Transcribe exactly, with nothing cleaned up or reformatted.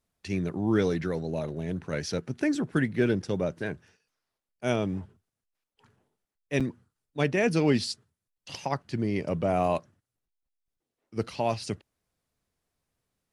that really drove a lot of land price up, but things were pretty good until about then. Um, and my dad's always talked to me about the cost of